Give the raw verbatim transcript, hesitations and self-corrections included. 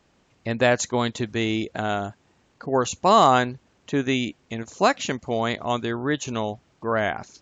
and that's going to be uh, correspond to the inflection point on the original graph.